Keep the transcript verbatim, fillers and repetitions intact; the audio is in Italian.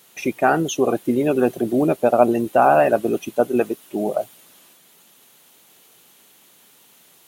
Chicane sul rettilineo delle tribune per rallentare la velocità delle vetture.